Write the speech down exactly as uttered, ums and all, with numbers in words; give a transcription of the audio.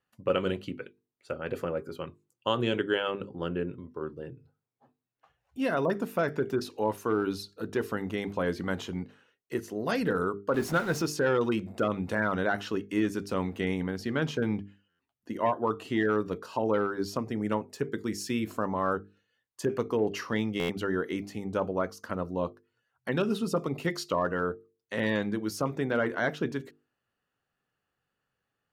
but I'm going to keep it. So I definitely like this one. On the Underground, London, Berlin. Yeah, I like the fact that this offers a different gameplay. As you mentioned, it's lighter, but it's not necessarily dumbed down. It actually is its own game. And as you mentioned, the artwork here, the color is something we don't typically see from our typical train games or your eighteen X X kind of look. I know this was up on Kickstarter, and it was something that I, I actually did